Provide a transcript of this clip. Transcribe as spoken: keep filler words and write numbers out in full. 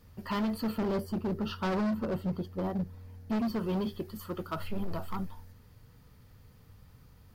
Keine zuverlässige Beschreibungen veröffentlicht werden, ebenso wenig gibt es Fotografien davon.